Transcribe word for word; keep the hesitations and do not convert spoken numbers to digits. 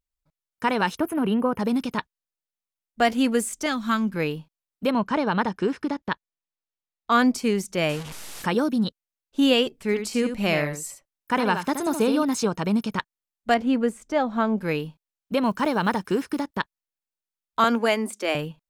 彼は一つのリンゴを食べ抜けた。But he was still hungry. でも彼はまだ空腹だった。On Tuesday, 火曜日に he ate through two pears. 彼は二つの西洋梨を食べ抜けた。But he was still hungry. でも彼はまだ空腹だった。On Wednesday,